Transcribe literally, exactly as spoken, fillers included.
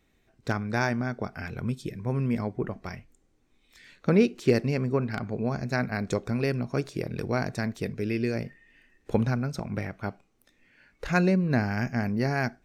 จำได้มากกว่าอ่านแล้วไม่เขียนเพราะมันมีเอาท์พุตออกไปคราวนี้เขียนเนี่ยมีคนถามผมว่าอาจารย์อ่านจบทั้งเล่มแล้วค่อยเขียนหรือว่าอาจารย์เขียนไปเรื่อยๆผมทำทั้งสองแบบครับถ้าเล่มหนาอ่านยาก